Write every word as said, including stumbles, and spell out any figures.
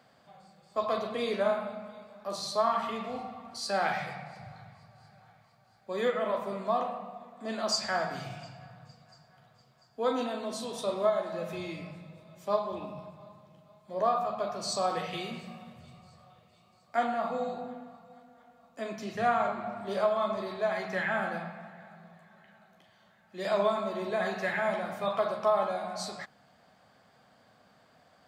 فقد قيل الصاحب ساحب ويعرف المرء من أصحابه. ومن النصوص الواردة في فضل مرافقة الصالحين أنه امتثال لأوامر الله تعالى لأوامر الله تعالى فقد قال سبحانه